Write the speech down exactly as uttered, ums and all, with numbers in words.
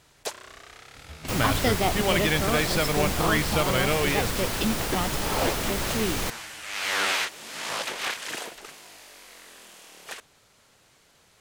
Master, if you want to get in today, seven one three, seven eight zero, yes.